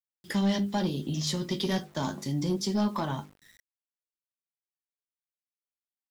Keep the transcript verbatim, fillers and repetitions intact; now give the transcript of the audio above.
はやっぱり印象的だった。全然違うから。